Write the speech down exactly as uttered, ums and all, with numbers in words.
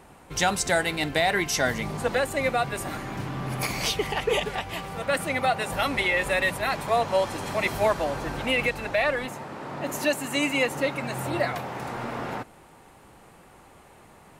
jump starting and battery charging. So the best thing about this the best thing about this Humvee is that it's not twelve volts, it's twenty-four volts. If you need to get to the batteries, it's just as easy as taking the seat out.